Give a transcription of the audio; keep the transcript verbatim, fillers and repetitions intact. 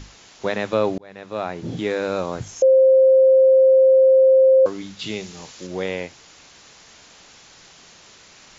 whenever whenever I hear or see the origin of where